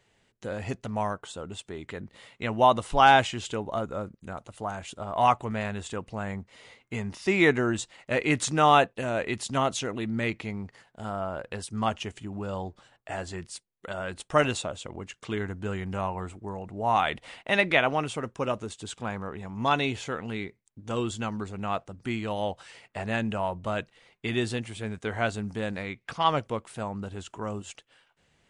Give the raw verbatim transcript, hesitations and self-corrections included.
to hit the mark, so to speak. And you know, while the Flash is still uh, uh, not the Flash, uh, Aquaman is still playing in theaters, uh, it's not uh, it's not certainly making uh, as much, if you will, as its uh, its predecessor, which cleared a billion dollars worldwide. And again, I want to sort of put out this disclaimer: you know, money certainly. Those numbers are not the be-all and end-all, but it is interesting that there hasn't been a comic book film that has grossed